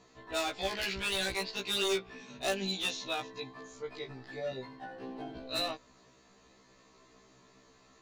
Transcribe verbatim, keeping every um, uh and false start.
Now, I four minutes remaining, I can still kill you. And he just left the freaking game. Ugh.